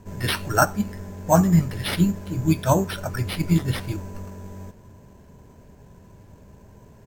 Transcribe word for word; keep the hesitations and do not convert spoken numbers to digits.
d'esculàpid ponen entre cinc i vuit ous a principis d'estiu.